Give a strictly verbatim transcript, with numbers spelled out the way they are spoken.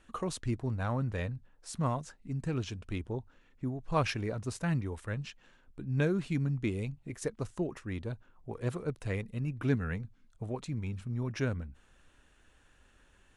Cross people now and then, smart, intelligent people, who will partially understand your French, but no human being, except the thought reader, will ever obtain any glimmering of what you mean from your German.